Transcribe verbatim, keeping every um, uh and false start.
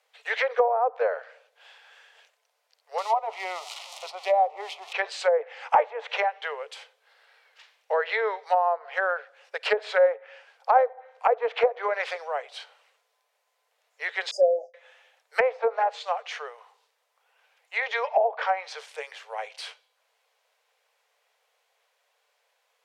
You can go out there. When one of you, as a dad, hears your kids say, I just can't do it. Or you, mom, hear the kids say, I, I just can't do anything right. You can say, Mason, that's not true. You do all kinds of things right.